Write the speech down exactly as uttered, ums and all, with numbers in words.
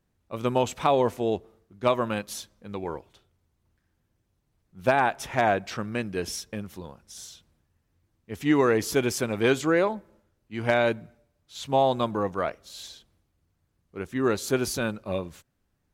of the most powerful governments in the world. That had tremendous influence. If you were a citizen of Israel, you had small number of rights. But if you were a citizen of